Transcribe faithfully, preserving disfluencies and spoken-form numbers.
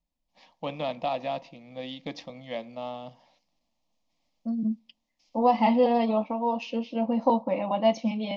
温暖大家庭的一个成员呢。嗯，不过还是有时候时时会后悔我在群里